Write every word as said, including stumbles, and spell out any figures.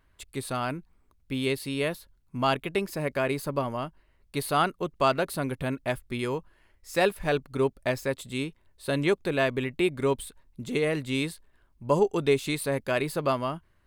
ਕਿਸਾਨ, ਪੀਏਸੀਐਸ, ਮਾਰਕੀਟਿੰਗ ਸਹਿਕਾਰੀ ਸਭਾਵਾਂ, ਕਿਸਾਨ ਉਤਪਾਦਕ ਸੰਗਠਨ FPO, self help group SHG, ਸੰਯੁਕਤ ਲਾਇਬਿਲਿਟੀ ਗਰੁੱਪਸ ਜੇਐੱਲਜੀਜ਼, ਬਹੁ ਉਦੇਸ਼ੀ ਸਹਿਕਾਰੀ ਸਭਾਵਾਂ